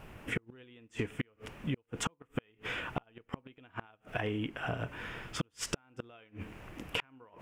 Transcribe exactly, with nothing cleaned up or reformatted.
if you're really into your, your photography, uh, you're probably going to have a uh, sort of standalone camera